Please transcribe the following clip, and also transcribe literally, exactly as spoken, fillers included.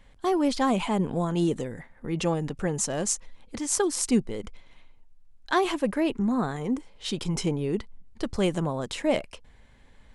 "I wish I hadn't one either," rejoined the princess. "It is so stupid. I have a great mind," she continued, "to play them all a trick.